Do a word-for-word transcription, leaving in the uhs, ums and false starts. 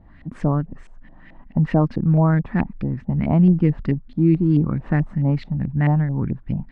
and saw this, and felt it more attractive than any gift of beauty or fascination of manner would have been.